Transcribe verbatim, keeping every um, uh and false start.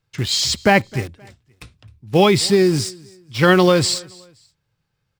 respected voices, journalists,